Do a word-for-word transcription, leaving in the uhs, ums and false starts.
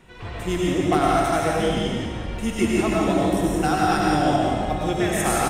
ทีมหมูป่าอาคาเดมี่ที่ติดถ้ำหลวงขุนน้ำนางนอนอำเภอแม่สาย